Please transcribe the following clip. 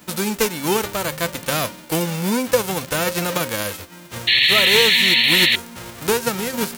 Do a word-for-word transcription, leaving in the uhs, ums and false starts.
do interior para a capital, com muita vontade na bagagem. Juarez e Guido, dois amigos